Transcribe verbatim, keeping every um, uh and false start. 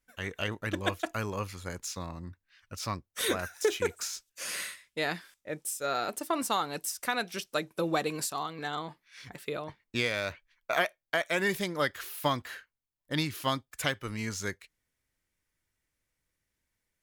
I I, I loved I loved that song. That song slapped cheeks. Yeah, it's uh, it's a fun song. It's kind of just like the wedding song now, I feel. Yeah, I, I anything like funk, any funk type of music